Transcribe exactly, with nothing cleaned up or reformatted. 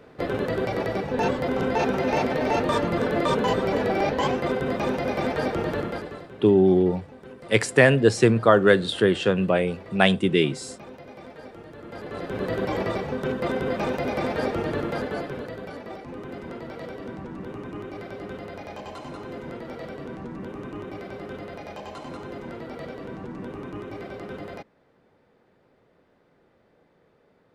to extend the SIM card registration by ninety days.